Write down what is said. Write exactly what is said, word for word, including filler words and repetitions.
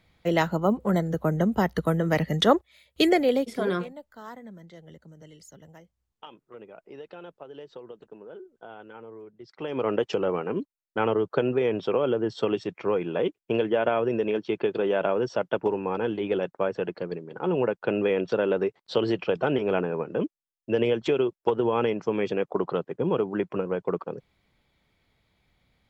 வாயிலாகவும் உணர்ந்து கொண்டும் பார்த்து கொண்டும் வருகின்றோம். இந்த நிலைக்கு என்ன காரணம் என்று எங்களுக்கு முதலில் சொல்லுங்கள். ஆம் ரோனிகா, இதற்கான பதிலை சொல்றதுக்கு முதல் நான் ஒரு டிஸ்க்ளைமர் ஒன்றை சொல்ல வேணும். நான் ஒரு கன்வேயன்ஸரோ அல்லது சொலிசிட்டரோ இல்லை. நீங்கள் யாராவது இந்த நிகழ்ச்சியை கேட்கிற யாராவது சட்டப்பூர்வமான லீகல் அட்வைஸ் எடுக்க விரும்பினால் உங்களோட கன்வேயன்ஸர் அல்லது சொலிசிட்டரை தான் நீங்கள் அணுக வேண்டும். இந்த நிகழ்ச்சி ஒரு பொதுவான இன்ஃபர்மேஷனை கொடுக்கறதுக்கும் ஒரு விழிப்புணர்வை கொடுக்கறது